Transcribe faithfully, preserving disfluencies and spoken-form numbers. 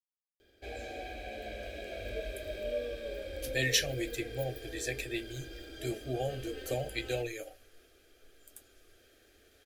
Belchamp était membre des académies de Rouen, de Caen et d'Orléans.